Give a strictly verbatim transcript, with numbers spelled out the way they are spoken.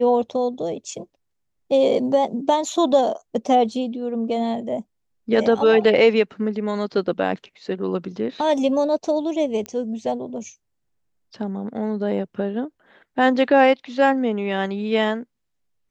yoğurt olduğu için. E, ben, ben soda tercih ediyorum genelde. Ya E, da ama böyle ev yapımı limonata da belki güzel ha, olabilir. limonata olur, evet, o güzel olur. Tamam, onu da yaparım. Bence gayet güzel menü yani. Yiyen